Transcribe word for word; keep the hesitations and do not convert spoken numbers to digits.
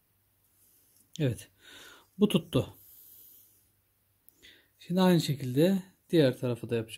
Evet. Bu tuttu. Şimdi aynı şekilde diğer tarafı da yapacağım.